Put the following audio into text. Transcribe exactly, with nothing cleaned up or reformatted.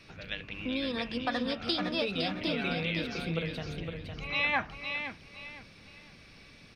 Nih lagi pada meeting, meeting, meeting, diskusi berencana, berencana.